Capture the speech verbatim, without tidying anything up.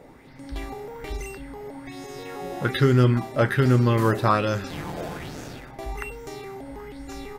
Akuna, Akuna Matata.